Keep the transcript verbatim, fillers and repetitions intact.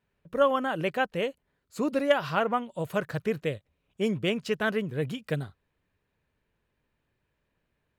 ᱡᱚᱯᱲᱟᱣᱟᱱᱟᱜ ᱞᱮᱠᱟᱛᱮ ᱥᱩᱫ ᱨᱮᱭᱟᱜ ᱦᱟᱨ ᱵᱟᱝ ᱚᱯᱷᱟᱨ ᱠᱷᱟᱹᱛᱤᱨᱛᱮ ᱤᱧ ᱵᱮᱝᱠ ᱪᱮᱛᱟᱱ ᱨᱮᱧ ᱨᱟᱹᱜᱤᱜ ᱠᱟᱱᱟ ᱾